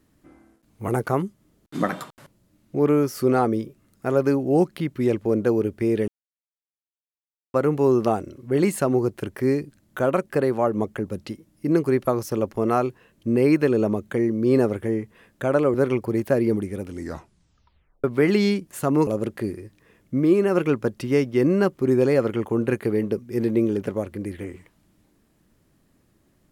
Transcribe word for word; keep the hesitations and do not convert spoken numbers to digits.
வணக்கம். வணக்கம். ஒரு சுனாமி அல்லது ஓக்கி புயல் போன்ற ஒரு பேரழிவு வரும்போதுதான் வெளி சமூகத்திற்கு கடற்கரை வாழ் மக்கள் பற்றி, இன்னும் குறிப்பாக சொல்லப்போனால் நெய்தல் நில மக்கள், மீனவர்கள், கடலோழர்கள் குறித்து அறிய முடிகிறது இல்லையா? வெளி சமூக அளவிற்கு மீனவர்கள் பற்றிய என்ன புரிதலை அவர்கள் கொண்டிருக்க வேண்டும் என்று நீங்கள் எதிர்பார்க்கின்றீர்கள்?